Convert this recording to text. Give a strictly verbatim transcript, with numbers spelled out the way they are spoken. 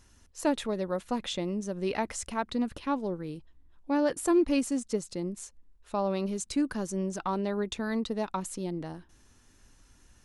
Such were the reflections of the ex-captain of cavalry, while at some paces' distance, following his two cousins on their return to the hacienda.